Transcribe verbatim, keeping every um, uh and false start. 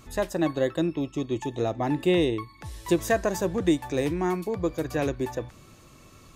chipset Snapdragon tujuh tujuh delapan G. Chipset tersebut diklaim mampu bekerja lebih cepat